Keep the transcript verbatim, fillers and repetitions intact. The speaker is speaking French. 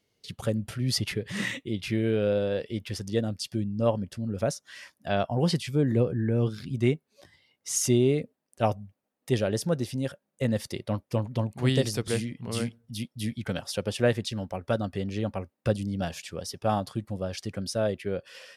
qui prennent plus et que, et, que, euh, et que ça devienne un petit peu une norme et que tout le monde le fasse. Euh, en gros, si tu veux, leur, leur idée, c'est... Alors déjà, laisse-moi définir N F T dans, dans, dans le contexte oui, du, ouais, du, ouais. du, du e-commerce. Tu vois, parce que là, effectivement, on ne parle pas d'un P N G, on ne parle pas d'une image. Tu vois, ce n'est pas un truc qu'on va acheter comme ça et que